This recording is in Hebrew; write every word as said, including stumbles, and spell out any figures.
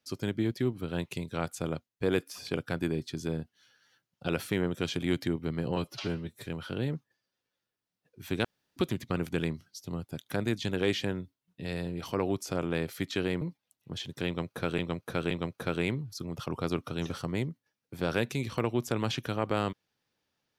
סרטונים ביוטיוב, ורנקינג רץ על הפלט של הקנדידייט, שזה אלפים במקרה של יוטיוב, ומאות במקרים אחרים, וגם פוטים טיפה נבדלים, זאת אומרת, הקנדידייט ג'נריישן יכול לרוץ על פיצ'רים, מה שנקראים גם קרים, גם קרים, גם קרים, זאת אומרת, החלוקה הזו לקרים וחמים, והרנקינג יכול לרוץ על מה שקרה